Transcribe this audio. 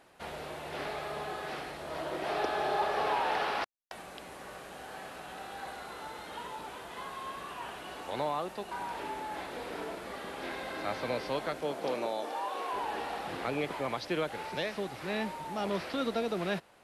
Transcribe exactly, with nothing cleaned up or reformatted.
このアウト、さあその創価高校の反撃が増しているわけですね。そうですね。まああのストレートだけでもね。